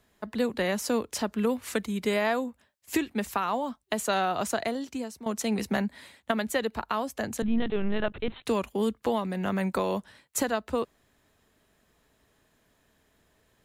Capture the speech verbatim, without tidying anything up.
jeg blev, da jeg så Tableau, fordi det er jo fyldt med farver, altså, og så alle de her små ting, hvis man, når man ser det på afstand, så ligner det jo netop et stort rodet bord, men når man går tættere på,